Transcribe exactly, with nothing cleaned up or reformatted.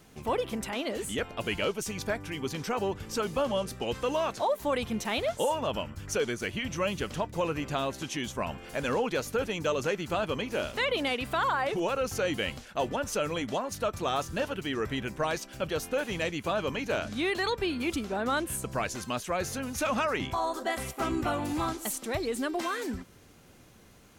forty containers? Yep, a big overseas factory was in trouble, so Beaumont's bought the lot. All forty containers? All of them. So there's a huge range of top quality tiles to choose from, and they're all just thirteen dollars eighty-five a metre. thirteen dollars eighty-five? What a saving! A once-only, while stocks last, never-to-be-repeated price of just thirteen dollars eighty-five a metre. You little beauty, Beaumont's. The prices must rise soon, so hurry! All the best from Beaumont's. Australia's number one.